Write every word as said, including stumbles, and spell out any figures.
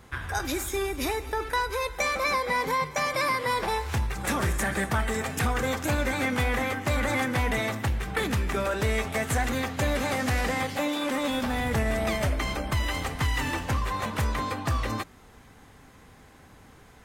कभी सीधे तो कभी टेढ़े मेढ़े टेढ़े मेढ़े, थोड़े चटपटे थोड़े टेढ़े मेढ़े टेढ़े मेढ़े, इनको लेके चले टेढ़े मेढ़े टेढ़े मेढ़े।